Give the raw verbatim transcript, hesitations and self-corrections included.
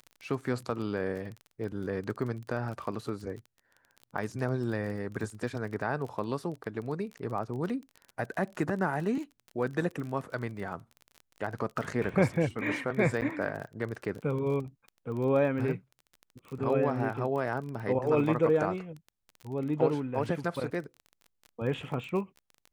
شوف يا اسطى ال- الدوكيمنت ده هتخلصه ازاي. عايزين نعمل برزنتيشن يا جدعان، وخلصوا وكلموني ابعتوهولي، اتاكد انا عليه واديلك الموافقه مني يا عم. يعني كتر خيرك يا اسطى، مش مش فاهم ازاي انت جامد كده. طب هو طب هو هيعمل فاهم. ايه؟ المفروض هو هو يعمل ايه كده؟ هو يا عم هو هيدينا هو البركه الليدر بتاعته. يعني؟ هو هو الليدر ش- واللي هو شايف هيشوف نفسه كده. وهيشرف على الشغل.